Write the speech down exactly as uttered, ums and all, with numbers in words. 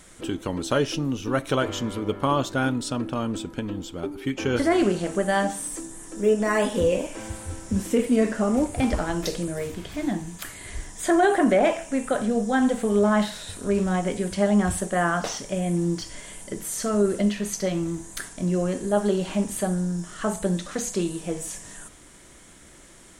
To conversations, recollections of the past, and sometimes opinions about the future. Today we have with us Renee here, and Stephanie O'Connell, and I'm Vicky Marie Buchanan. So welcome back. We've got your wonderful life, Renee, that you're telling us about, and it's so interesting. And your lovely, handsome husband, Christy, has